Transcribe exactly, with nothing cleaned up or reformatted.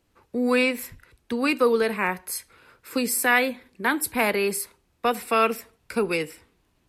Ŵydd, dwy bowler het, phwysau, Nant Peris, bodffordd, cywydd.